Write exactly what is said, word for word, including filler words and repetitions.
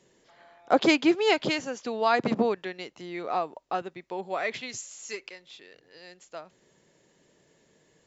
Okay, give me a case as to why people would donate to you out of other people who are actually sick and shit and stuff.